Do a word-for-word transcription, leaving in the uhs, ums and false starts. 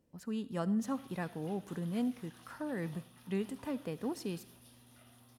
소위 연석이라고 부르는 그 curb를 뜻할 때도 쓰일